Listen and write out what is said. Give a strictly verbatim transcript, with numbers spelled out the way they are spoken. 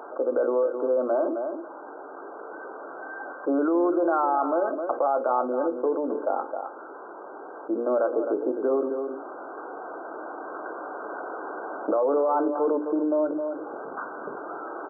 කියලා බැලුවොත් එහෙම සියලු දෙනාම අපාගාමී වෙන සෝරු නිසා ඉන්නෝ රටේ කිසිදෝරු ගෞරවාන් පුරුත් ඉන්නෝනේ